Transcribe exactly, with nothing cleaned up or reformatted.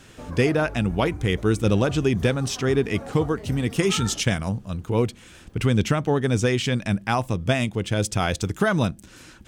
data and white papers that allegedly demonstrated a covert communications channel, unquote, between the Trump Organization and Alfa Bank, which has ties to the Kremlin.